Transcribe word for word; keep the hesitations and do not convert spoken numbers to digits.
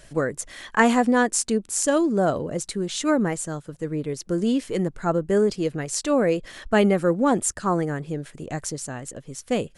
Words. I have not stooped so low as to assure myself of the reader's belief in the probability of my story by never once calling on him for the exercise of his faith.